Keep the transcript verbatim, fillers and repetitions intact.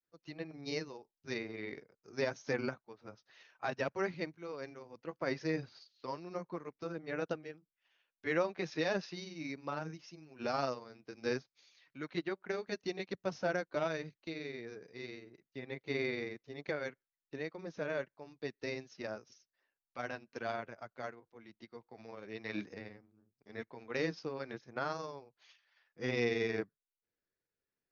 no tienen miedo de, de hacer las cosas. Allá, por ejemplo, en los otros países son unos corruptos de mierda también, pero aunque sea así, más disimulado, ¿entendés? Lo que yo creo que tiene que pasar acá es que eh, tiene que, tiene que haber, tiene que comenzar a haber competencias para entrar a cargos políticos como en el, em, en el Congreso, en el Senado. eh,